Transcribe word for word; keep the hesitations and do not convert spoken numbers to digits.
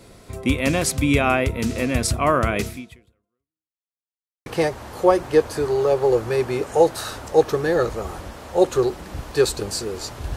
The N S B I and N S R I features can't quite get to the level of maybe ult ultra marathon, ultra distances.